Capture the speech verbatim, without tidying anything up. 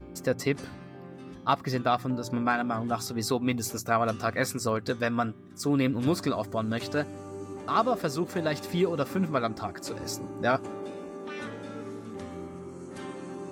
ist der Tipp. Abgesehen davon, dass man meiner Meinung nach sowieso mindestens dreimal am Tag essen sollte, wenn man zunehmen und Muskeln aufbauen möchte. Aber versuch vielleicht vier oder fünfmal am Tag zu essen. Ja?